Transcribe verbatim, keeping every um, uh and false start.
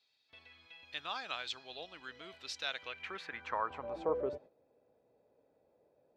An ionizer will only remove the static electricity charge from the surface